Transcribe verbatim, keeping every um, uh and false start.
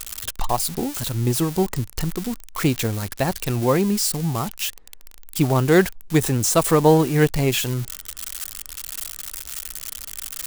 Is it possible that a miserable, contemptible creature like that can worry me so much? He wondered, with insufferable irritation.